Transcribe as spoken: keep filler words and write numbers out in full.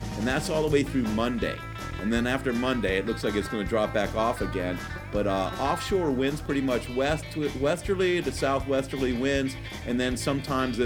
And that's all the way through Monday. And then after Monday, it looks like it's going to drop back off again. But uh, offshore winds pretty much west to westerly to southwesterly winds, and then sometimes